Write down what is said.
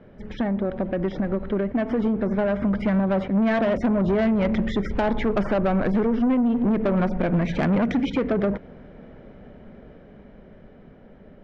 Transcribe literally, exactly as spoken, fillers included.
sprzętu ortopedycznego, który na co dzień pozwala funkcjonować w miarę samodzielnie czy przy wsparciu osobom z różnymi niepełnosprawnościami. Oczywiście to dotyczy